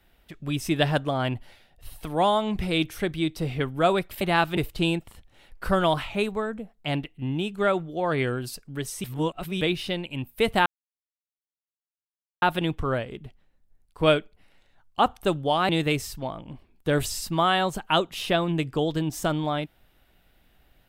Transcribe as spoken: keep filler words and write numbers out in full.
We see the headline, Throng paid tribute to heroic Fifth Avenue fifteenth. Colonel Hayward and Negro warriors received ovation in Fifth Avenue parade. Quote, up the wide avenue they swung. Their smiles outshone the golden sunlight.